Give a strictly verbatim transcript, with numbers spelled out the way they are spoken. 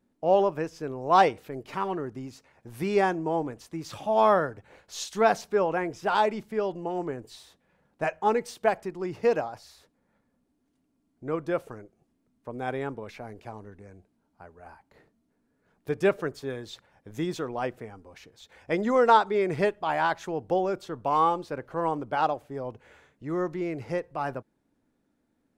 All of us in life encounter these the end moments, these hard, stress-filled, anxiety-filled moments that unexpectedly hit us, no different from that ambush I encountered in Iraq. The difference is these are life ambushes. And you are not being hit by actual bullets or bombs that occur on the battlefield. You are being hit by the